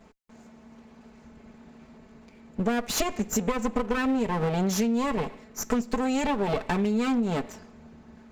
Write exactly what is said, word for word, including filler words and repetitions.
Вообще-то тебя запрограммировали инженеры, сконструировали, а меня нет.